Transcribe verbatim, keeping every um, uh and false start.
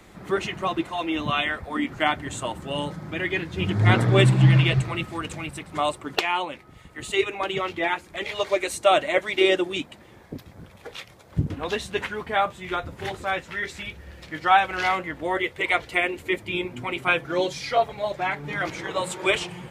First, you'd probably call me a liar, or you'd crap yourself. Well, better get a change of pants, boys, because you're going to get twenty-four to twenty-six miles per gallon. You're saving money on gas, and you look like a stud every day of the week. Now, this is the crew cab, so you got the full-size rear seat. You're driving around, you're bored, you pick up ten, fifteen, twenty-five girls, shove them all back there. I'm sure they'll squish.